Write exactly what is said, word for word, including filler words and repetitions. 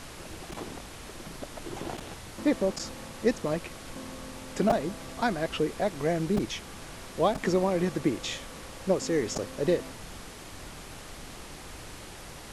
Hey folks, it's Mike. Tonight, I'm actually at Grand Beach. Why? Because I wanted to hit the beach. No, seriously, I did.